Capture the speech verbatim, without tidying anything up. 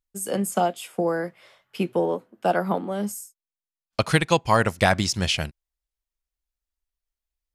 and such for people that are homeless. A critical part of Gabby's mission.